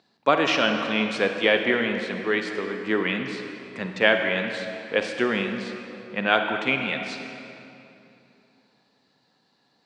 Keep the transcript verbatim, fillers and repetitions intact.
Badischan claims that the Iberians embraced the Ligurians, Cantabrians, Asturians, and Aquitanians.